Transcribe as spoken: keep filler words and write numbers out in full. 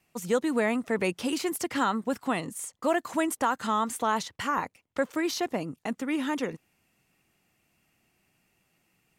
you'll be wearing for vacations to come with Quince. Go to quince.com slash pack for free shipping and three hundred